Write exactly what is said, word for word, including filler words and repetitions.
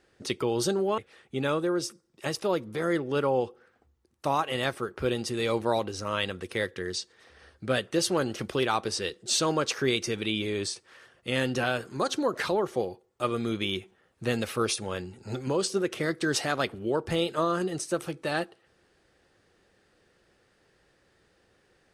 Goals and why. You know, there was, I just feel like very little thought and effort put into the overall design of the characters. But this one, complete opposite. So much creativity used, and uh, much more colorful of a movie than the first one. Most of the characters have like war paint on and stuff like that.